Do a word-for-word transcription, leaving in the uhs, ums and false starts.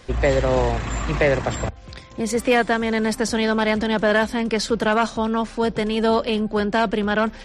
y Pedro, y Pedro Pascual. Insistía también en este sonido María Antonia Pedraza en que su trabajo no fue tenido en cuenta. Primaron